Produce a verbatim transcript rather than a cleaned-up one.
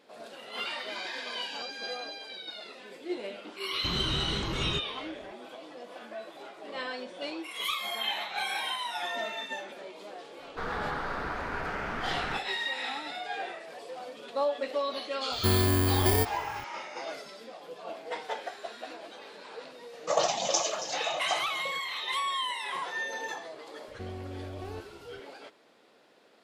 Now you see. Bolt before the door.